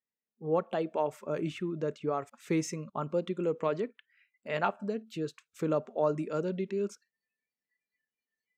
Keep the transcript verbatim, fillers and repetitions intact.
what type of uh, issue that you are facing on particular project, and after that just fill up all the other details.